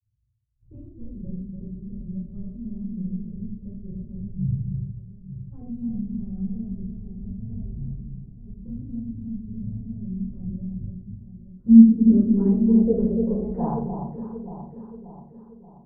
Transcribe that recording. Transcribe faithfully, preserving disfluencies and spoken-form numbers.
Sem dúvida, professora Sofia, qual a opinião dele sobre literatura acadêmica? Faria um maior benefício para cada país. E como é que isso impactaria na história da gente? Foi a escritora que mais gostaria de publicar.